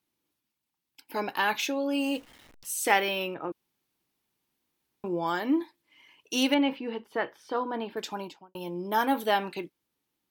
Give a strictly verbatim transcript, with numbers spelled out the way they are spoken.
from actually setting a one, even if you had set so many for twenty twenty and none of them could